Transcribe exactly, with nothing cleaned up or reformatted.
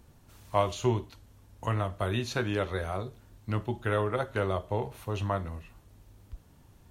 Al sud, on el perill seria real, no puc creure que la por fos menor.